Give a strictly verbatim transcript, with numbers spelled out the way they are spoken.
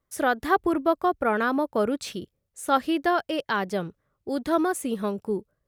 ଶ୍ରଦ୍ଧାପୂର୍ବକ ପ୍ରଣାମ କରୁଛି, ଶହୀଦ ଏ ଆଜମ୍ ଉଧମ ସିଂହଙ୍କୁ ।